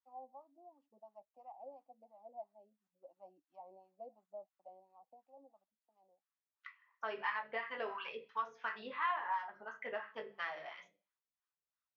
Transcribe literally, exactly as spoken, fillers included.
هو برضه مش متذكرة أوي هي كانت بتعملها إزاي، زي يعني إزاي بالضبط، لإن عشان كده ما ضبطتش منها. طيب أنا بجد لو لقيت وصفة ليها أنا خلاص كده رُحت ال